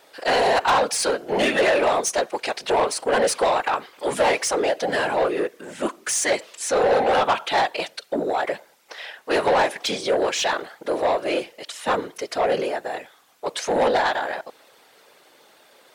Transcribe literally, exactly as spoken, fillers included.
Eh, alltså, nu är jag ju anställd på Katedralskolan i Skara och verksamheten här har ju vuxit. Så nu har jag varit här ett år. Och jag var här för tio år sedan. Då var vi ett femtiotal elever och två lärare.